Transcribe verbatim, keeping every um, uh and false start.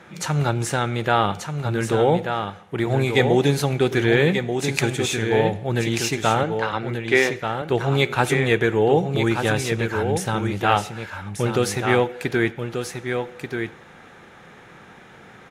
참 감사합니다. 참 오늘도 우리 홍익의 모든 성도들을 지켜주시고 오늘 이 시간 다 함께 또 홍익 가족 예배로 모이게 하시니 감사합니다. 오늘도 새벽 기도회 오늘도 새벽 기도회